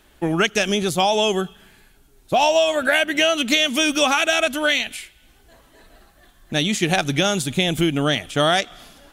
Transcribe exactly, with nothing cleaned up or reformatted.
Well, Rick, that means it's all over. It's all over. Grab your guns and canned food. Go hide out at the ranch. Now, you should have the guns, the canned food, and the ranch, all right?